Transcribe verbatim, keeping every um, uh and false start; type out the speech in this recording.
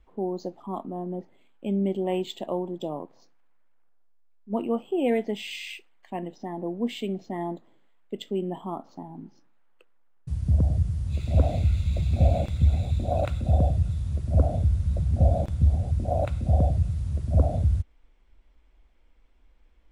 cause of heart murmurs in middle-aged to older dogs. What you'll hear is a sh kind of sound, a whooshing sound between the heart sounds.